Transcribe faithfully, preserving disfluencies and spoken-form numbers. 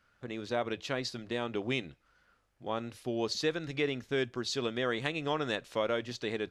and he was able to chase them down to win. One, four, seventh, getting third, Priscilla Mary, hanging on in that photo just ahead of